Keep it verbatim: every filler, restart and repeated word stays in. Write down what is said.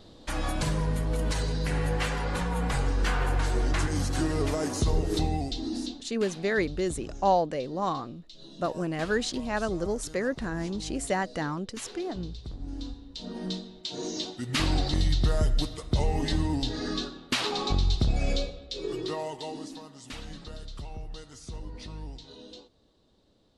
She was very busy all day long, but whenever she had a little spare time, she sat down to spin.